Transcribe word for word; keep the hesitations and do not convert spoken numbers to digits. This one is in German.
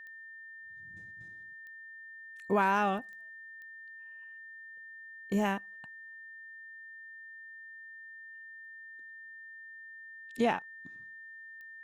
Wow. Ja, ja.